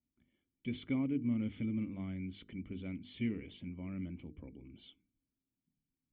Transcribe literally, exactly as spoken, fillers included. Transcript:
Discarded monofilament lines can present serious environmental problems.